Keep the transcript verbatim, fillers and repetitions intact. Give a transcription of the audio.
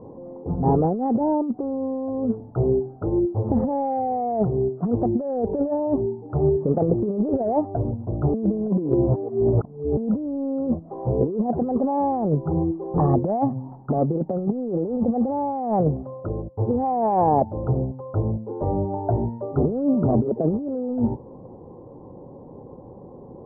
Namanya Dampu. Hehe, mantap betul ya. Simpan di sini juga ya. Ini, ini, lihat teman-teman, ada mobil penggiling teman-teman. Lihat, ini mobil penggiling.